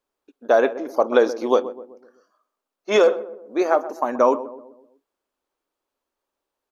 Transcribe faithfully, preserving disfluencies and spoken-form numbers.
directly formula is given. Here we have to find out